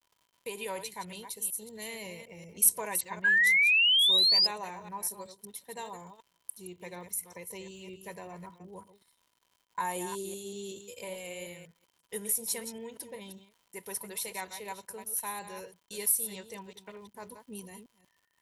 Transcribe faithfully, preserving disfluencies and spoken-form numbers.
periodicamente, assim, né, é, esporadicamente, foi pedalar. Nossa, eu gosto muito de pedalar, de pegar uma bicicleta e pedalar na rua. Aí é, eu me sentia muito bem. Depois, quando eu chegava, eu chegava cansada. E assim, eu tenho muito problema pra dormir, né?